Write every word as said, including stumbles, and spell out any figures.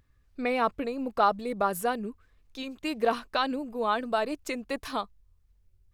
ਮੈਂ ਆਪਣੇ ਮੁਕਾਬਲੇਬਾਜ਼ਾਂ ਨੂੰ ਕੀਮਤੀ ਗ੍ਰਾਹਕਾਂ ਨੂੰ ਗੁਆਉਣ ਬਾਰੇ ਚਿੰਤਤ ਹਾਂ।